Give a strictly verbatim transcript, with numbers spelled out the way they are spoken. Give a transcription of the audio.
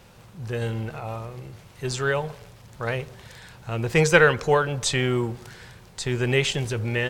than um, Israel, right? Um, the things that are important to, to the nations of men